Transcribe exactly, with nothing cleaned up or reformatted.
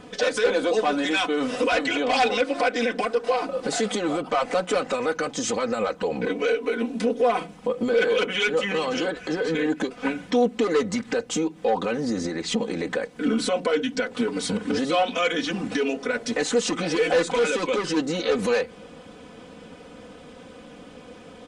C'est les autres panélistes peuvent... Il ouais, qu'il parle, mais il ne faut pas dire n'importe quoi. Mais si tu ne veux pas, quand tu attendras quand tu seras dans la tombe. Mais, mais, pourquoi mais, euh, je, non, je, je, je dis que toutes les dictatures organisent des élections et les gagnent. Nous ne sommes pas une dictature, monsieur. Nous je sommes dis, un régime démocratique. Est-ce que ce que je, est-ce que ce que je dis est vrai?